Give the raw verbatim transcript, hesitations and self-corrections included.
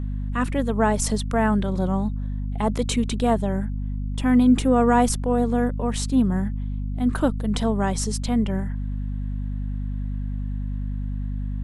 After the rice has browned a little, add the two together, turn into a rice boiler or steamer, and cook until rice is tender.